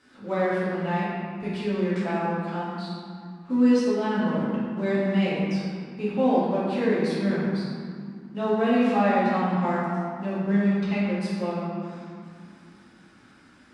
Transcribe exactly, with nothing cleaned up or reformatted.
Where for the night peculiar traveller comes? Who is the landlord? Where the maids? Behold, what curious rooms! No ruddy fires on the hearth, no brimming tankards flow.